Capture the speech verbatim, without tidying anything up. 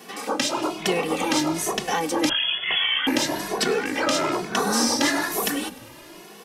Dirty hands, I do. Dirty hands.